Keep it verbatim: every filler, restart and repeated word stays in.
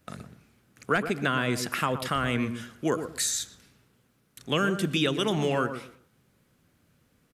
Recognize how time works. Learn to be a little more